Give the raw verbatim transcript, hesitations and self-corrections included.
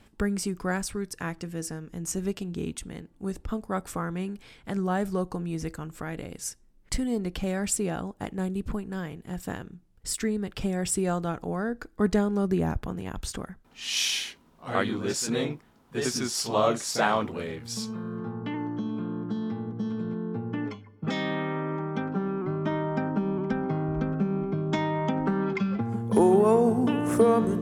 brings you grassroots activism and civic engagement with punk rock farming and live local music on Fridays. Tune in to K R C L at ninety point nine F M. Stream at K R C L dot org or download the app on the App Store. Shh! Are you listening? This is Slug Soundwaves. Oh, from the